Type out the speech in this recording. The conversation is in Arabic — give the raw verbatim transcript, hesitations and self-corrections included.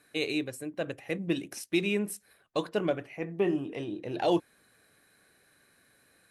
ايه ايه، بس انت بتحب الاكسبيرينس اكتر ما بتحب الاوت.